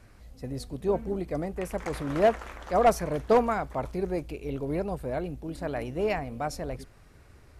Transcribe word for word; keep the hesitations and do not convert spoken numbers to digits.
Se discutió públicamente esta posibilidad que ahora se retoma a partir de que el gobierno federal impulsa la idea en base a la experiencia